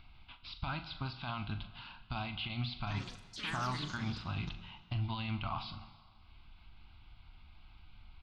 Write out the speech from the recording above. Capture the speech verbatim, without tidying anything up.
Spites was founded by James Spite, Charles Greenslade, and William Dawson.